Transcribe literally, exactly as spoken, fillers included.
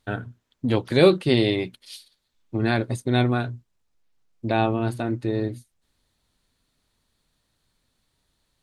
Ah, yo creo que un ar- es que un arma da bastantes.